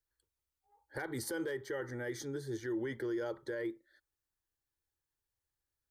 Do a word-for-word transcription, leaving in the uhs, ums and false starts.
Happy Sunday, Charger Nation. This is your weekly update.